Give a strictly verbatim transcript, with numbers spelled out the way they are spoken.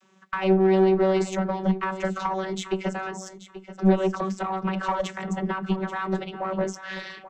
I really, really struggled after college because I was really close to all of my college friends, and not being around them anymore was